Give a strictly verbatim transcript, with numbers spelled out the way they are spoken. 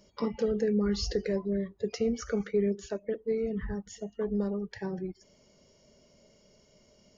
Although they marched together, the teams competed separately and had separate medal tallies.